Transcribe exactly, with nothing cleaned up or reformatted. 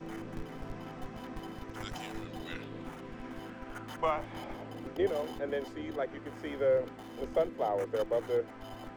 I can't remember where. But, you know, and then see, like you can see the, the sunflowers. They're above the,